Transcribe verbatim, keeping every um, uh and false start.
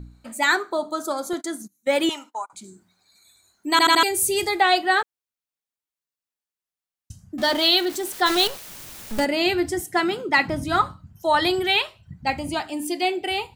exam purpose also it is very important. Now you can see the diagram. The ray which is coming, the ray which is coming, that is your falling ray, that is your incident ray.